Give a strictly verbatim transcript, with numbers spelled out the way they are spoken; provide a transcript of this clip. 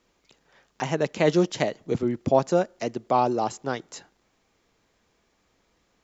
I had a casual chat with a reporter at the bar last night